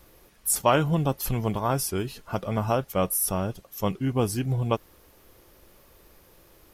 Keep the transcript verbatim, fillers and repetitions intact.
zweihundertfünfunddreißig hat eine Halbwertszeit von über siebenhundert